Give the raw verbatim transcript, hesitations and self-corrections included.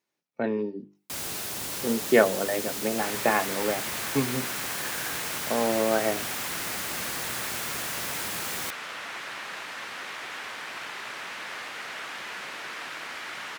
มัน มันเกี่ยวอะไรกับไม่ล้างจานวะแบบ โอ๊ย